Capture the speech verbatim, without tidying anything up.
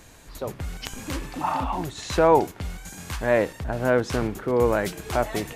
Soap. Oh, soap. Right. I thought it was some cool, like, puppy